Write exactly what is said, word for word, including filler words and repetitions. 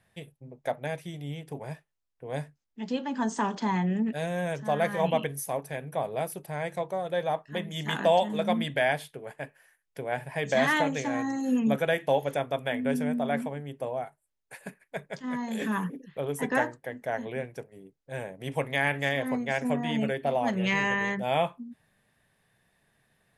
กับหน้าที่นี้ถูกไหมถูกไหมอาที่เป็นคอนซัลแทนอ่าตใช่อนแรกเขามาเป็นเซาท์แทนก่อนแล้วสุดท้ายเขาก็ได้รับคอนไม่มีมีซัลแทโต๊ะแล้วก็นมีแบชถูกไหมถูกไหมให้แบใช่ชเขาหนึ่งใช่อันแล้วก็ได้โต๊ะประจำตำแหน่อืงด้วยใช่ไหมตอนแรกเขาไม่มมีโต๊ะอ่ะ ใช่ค่ะ เรารู้แต่ก็สึกกลางกลางกลางเรื่องจะมีเออมีผลงานไงใช่ผลงานใช่เขาดีมาโดยตมีลอดไงผลงาผู้หญิงคนนี้น เนาะ